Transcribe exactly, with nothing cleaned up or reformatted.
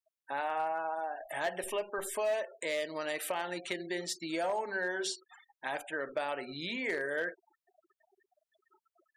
uh, had the flipper foot, and when I finally convinced the owners, after about a year,